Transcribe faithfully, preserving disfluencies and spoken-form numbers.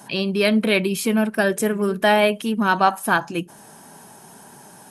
Indian tradition और culture बोलता है कि माँ बाप साथ लेके